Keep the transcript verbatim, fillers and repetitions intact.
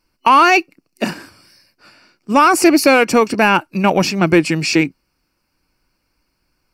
I last episode I talked about not washing my bedroom sheet